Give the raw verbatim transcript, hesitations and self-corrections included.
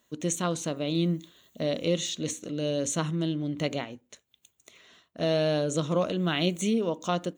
وتسعة وسبعين قرش لسهم المنتجعات. زهراء المعادي وقعت